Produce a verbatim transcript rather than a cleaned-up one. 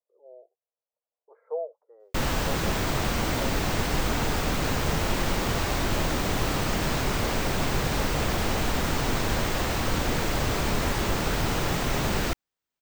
o, o show que...